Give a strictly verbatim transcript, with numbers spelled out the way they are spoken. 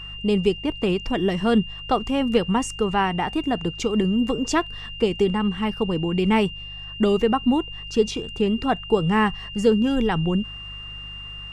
Nên việc tiếp tế thuận lợi hơn, cộng thêm việc Moscow đã thiết lập được chỗ đứng vững chắc kể từ năm hai không một bốn đến nay. Đối với Bakhmut, chiến chiến thuật của Nga dường như là muốn